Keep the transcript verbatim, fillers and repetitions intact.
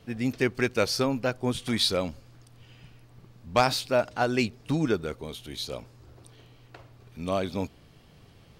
de interpretação da Constituição. Basta a leitura da Constituição. Nós não